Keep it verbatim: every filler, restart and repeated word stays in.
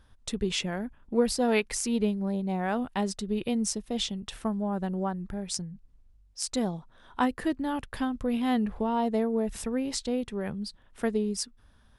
to be sure, were so exceedingly narrow as to be insufficient for more than one person. Still, I could not comprehend why there were three staterooms for these